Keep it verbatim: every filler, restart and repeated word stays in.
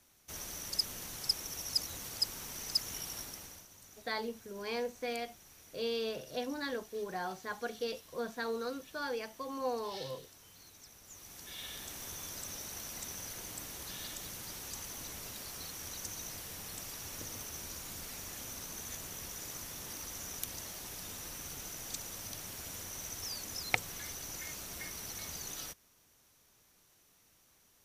Tal influencer. Eh, es una locura, o sea, porque, o sea, uno todavía como,